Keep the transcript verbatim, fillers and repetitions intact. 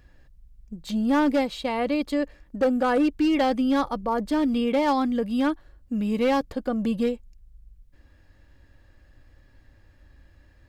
जि'यां गै शैह्‌रे च दंगाई भीड़ा दियां अबाजां नेड़ै औन लगियां, मेरे हत्थ कंबी गे।